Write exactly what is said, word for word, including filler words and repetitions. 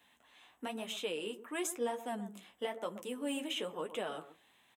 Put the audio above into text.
mà nhạc sĩ Chris Latham là tổng chỉ huy với sự hỗ trợ.